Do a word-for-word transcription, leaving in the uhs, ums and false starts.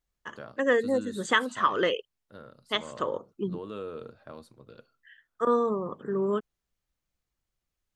啊，对啊，那个那个是什么香草类呃，什么，pesto，嗯罗勒还有什么的。嗯，罗